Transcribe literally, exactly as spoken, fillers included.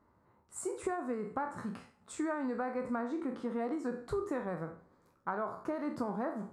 Si tu avais, Patrick, tu as une baguette magique qui réalise tous tes rêves, alors quel est ton rêve